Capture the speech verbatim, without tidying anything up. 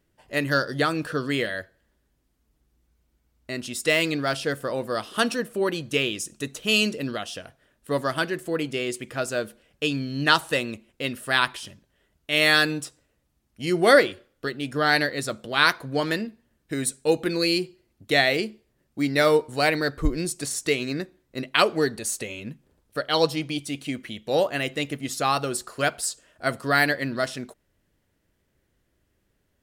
in her young career. And she's staying in Russia for over one hundred forty days, detained in Russia for over one hundred forty days because of a nothing infraction. And you worry. Brittney Griner is a black woman who's openly gay. We know Vladimir Putin's disdain, an outward disdain, for L G B T Q people. And I think if you saw those clips of Griner in Russian,